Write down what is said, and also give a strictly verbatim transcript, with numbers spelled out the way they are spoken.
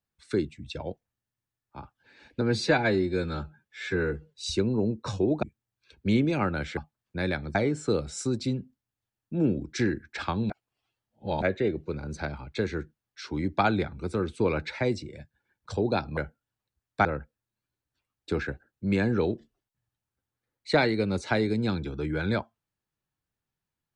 肺咀嚼啊。那么下一个呢是形容口感，谜面呢是哪两个？白色丝巾，木质长矛。哇，哎，这个不难猜哈，这是属于把两个字做了拆解。口感嘛，半字就是绵柔。下一个呢，猜一个酿酒的原料。